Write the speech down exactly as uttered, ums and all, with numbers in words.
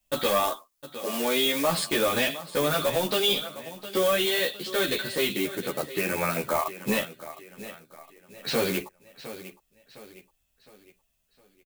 とは思いますけどね。でもなんか本当にとはいえ一人で稼いでいくとかっていうのもなんかね、正直正直正直正直